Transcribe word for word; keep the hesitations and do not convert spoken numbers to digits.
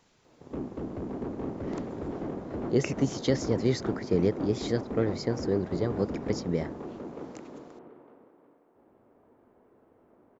Если ты сейчас не ответишь, сколько тебе лет, я сейчас отправлю всем своим друзьям водки про тебя.